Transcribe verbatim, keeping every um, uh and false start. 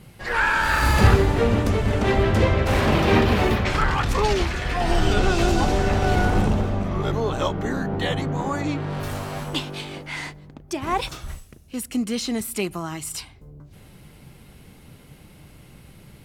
Little help here, Daddy boy? Dad? His condition is stabilized.